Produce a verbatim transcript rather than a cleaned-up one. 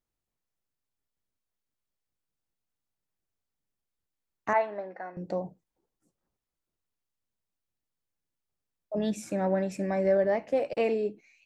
Ay, me encantó. Buenísima, buenísima. Y de verdad que el,